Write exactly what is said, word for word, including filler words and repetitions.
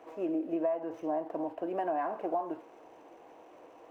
Sì, li, li vedo sicuramente molto di meno, e anche quando